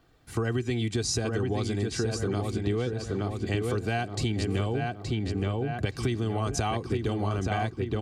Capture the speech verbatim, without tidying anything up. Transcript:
For everything you just said, there wasn't interest enough to do it, and for that, teams know. Teams know that Cleveland wants out. They don't want him back. They don't.